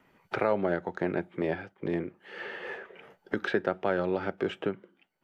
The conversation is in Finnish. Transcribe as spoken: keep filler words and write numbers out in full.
traumaja kokeneet miehet, niin yksi tapa, jolla he pystyvät